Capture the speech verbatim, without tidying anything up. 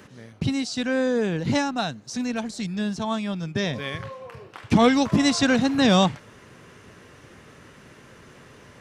네. 피니쉬를 해야만 승리를 할 수 있는 상황이었는데 네. 결국 피니쉬를 했네요.